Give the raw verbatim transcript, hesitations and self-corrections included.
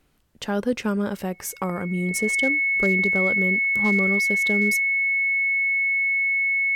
Childhood trauma affects our immune system, brain development, hormonal systems,